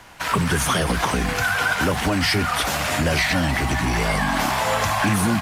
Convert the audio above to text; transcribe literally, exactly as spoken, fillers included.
Comme de vrais recrues. Leur point de chute, la jungle de Guyane. Ils vont